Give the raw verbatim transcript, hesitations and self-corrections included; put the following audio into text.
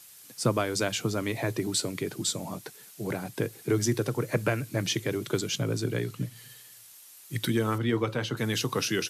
szabályozáshoz, ami heti huszonkét-huszonhat órát rögzít, tehát akkor ebben nem sikerült közös nevezőre jutni. Itt ugye a riogatások ennél sokkal súlyosabb